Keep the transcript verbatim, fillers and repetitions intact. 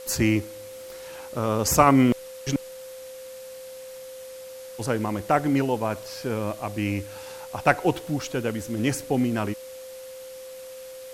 Sám ozaj máme tak milovať aby, a tak odpúšťať, aby sme nespomínali